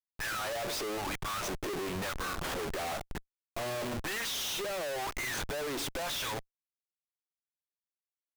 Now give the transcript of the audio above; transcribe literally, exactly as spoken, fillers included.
and I absolutely positively never forgot. Um, this show is very special